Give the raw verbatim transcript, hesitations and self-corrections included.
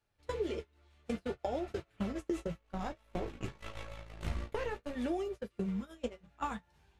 to live into all the promises of God for you. Gird up the loins of your mind and heart